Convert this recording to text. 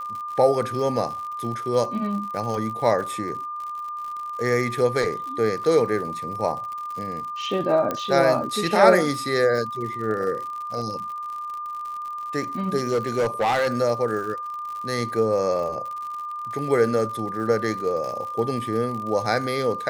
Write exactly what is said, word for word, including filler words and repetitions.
包个车嘛，租车，嗯，然后一块儿去 A A 车费，对，都有这种情况，嗯。是的，是的，就但其他的是一些就是，嗯，这这嗯。个这个华人的或者是那个中国人的组织的这个活动群，我还没有太